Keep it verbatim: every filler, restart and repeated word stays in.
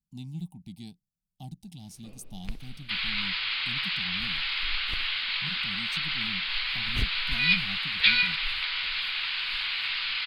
നിങ്ങളുടെ കുട്ടിക്ക് അടുത്ത ക്ലാസ്സിലേക്ക് സ്ഥാനക്കയറ്റം കിട്ടുമെന്ന് എനിക്ക് തോന്നുന്നില്ല. ഒരു പരീക്ഷയ്ക്ക് പോലും അവന് നല്ല മാർക്ക് കിട്ടിയിട്ടില്ല.